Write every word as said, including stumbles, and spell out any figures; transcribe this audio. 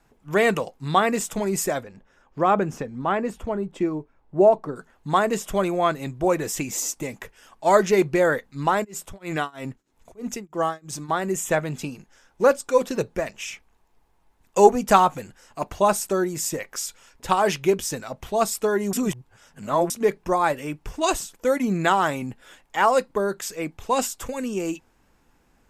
Randall, minus twenty-seven. Robinson, minus twenty-two. Walker, minus twenty-one. And boy, does he stink. R J Barrett, minus twenty-nine. Quentin Grimes, minus seventeen. Let's go to the bench. Obi Toppin, a plus thirty-six. Taj Gibson, a plus thirty. No, McBride, a plus thirty-nine. Alec Burks, a plus twenty-eight.